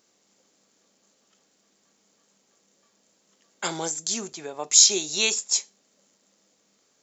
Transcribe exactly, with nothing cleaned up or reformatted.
а мозги у тебя вообще есть